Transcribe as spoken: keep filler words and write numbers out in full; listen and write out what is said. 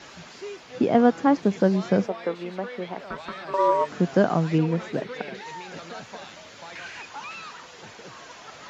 He advertised the services of the women he had recruited on various websites.